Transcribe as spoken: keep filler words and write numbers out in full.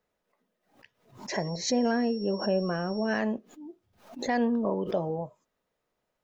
陳師奶要去馬灣欣澳道